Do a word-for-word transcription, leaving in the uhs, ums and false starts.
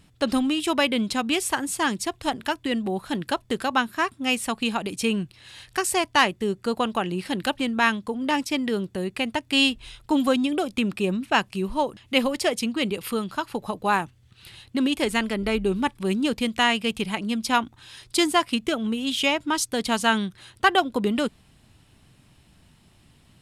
Tổng thống Mỹ Joe Biden cho biết sẵn sàng chấp thuận các tuyên bố khẩn cấp từ các bang khác ngay sau khi họ đệ trình. Các xe tải từ cơ quan quản lý khẩn cấp liên bang cũng đang trên đường tới Kentucky cùng với những đội tìm kiếm và cứu hộ để hỗ trợ chính quyền địa phương khắc phục hậu quả. Nước Mỹ thời gian gần đây đối mặt với nhiều thiên tai gây thiệt hại nghiêm trọng. Chuyên gia khí tượng Mỹ Jeff Master cho rằng tác động của biến đổi